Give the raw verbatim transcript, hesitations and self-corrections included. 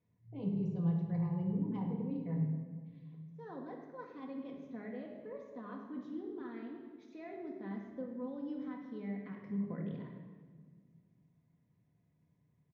Thank you so much for having me. I'm happy to be here. So let's go ahead and get started. First off, would you mind sharing with us the role you have here at Concordia?